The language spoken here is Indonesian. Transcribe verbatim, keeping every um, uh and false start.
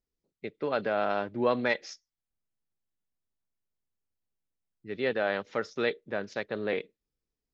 itu ada dua match. Jadi ada yang first leg dan second leg.